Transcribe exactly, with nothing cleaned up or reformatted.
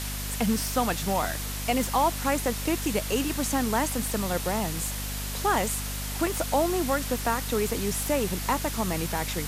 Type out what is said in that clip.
and so much more. And is all priced at fifty to eighty percent less than similar brands. Plus, Quince only works with factories that use safe and ethical manufacturing